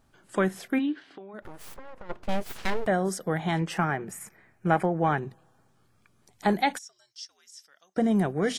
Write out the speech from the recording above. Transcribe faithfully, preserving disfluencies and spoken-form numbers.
For three, four, or five handbells or hand chimes, level one. An excellent choice for opening a worship